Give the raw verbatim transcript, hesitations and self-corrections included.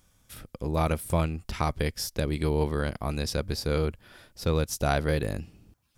a lot of fun topics that we go over on this episode. So let's dive right in.